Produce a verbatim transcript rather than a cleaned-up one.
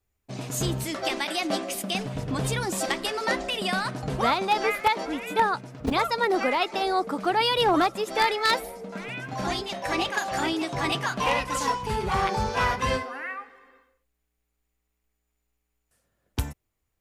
シーツーキャバリアミックス券、もちろん柴犬も待ってるよ。ワンラブスタッフ一同、皆様のご来店を心よりお待ちしております。子犬子猫、子犬子猫、ペットショップワンラブ。